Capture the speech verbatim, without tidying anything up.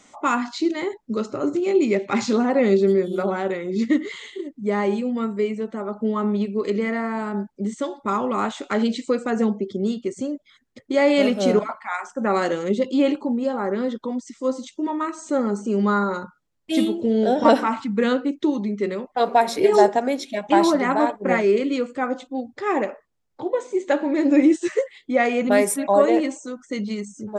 parte, né, gostosinha ali, a parte laranja mesmo, da laranja. E aí, uma vez eu tava com um amigo, ele era de São Paulo, acho. A gente foi fazer um piquenique, assim, e aí ele tirou Aham. a casca da laranja e ele comia a laranja como se fosse tipo uma maçã, assim, uma. Tipo, Sim, com, com a aham. parte branca e tudo, entendeu? A parte, E eu, exatamente, que é a eu parte do olhava bago, pra né? ele e eu ficava tipo, cara, como assim você tá comendo isso? E aí ele me Mas explicou olha, isso que você disse.